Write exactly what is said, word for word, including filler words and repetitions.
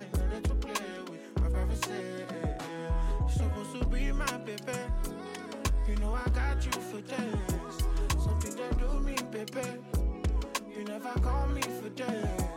Nothing to play with, my privacy. You're supposed to be my baby. You know I got you for days. Something that do me, baby. You never call me for days.